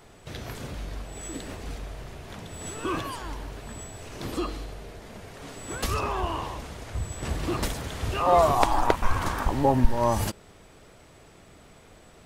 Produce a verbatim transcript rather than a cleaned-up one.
Oh, bomba.